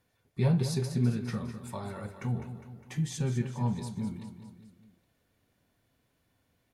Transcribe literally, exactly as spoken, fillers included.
Behind a sixty-minute drum fire at dawn, two Soviet armies moved.